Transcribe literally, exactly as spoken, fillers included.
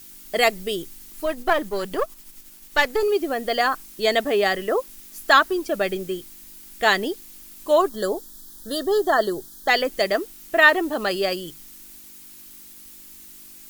Rugby football board పద్దెనిమిది వందల ఎనభై ఆరులో స్థాపించబడింది, కానీ కోడ్లో విభేదాలు తలెత్తడం ప్రారంభమయ్యాయి.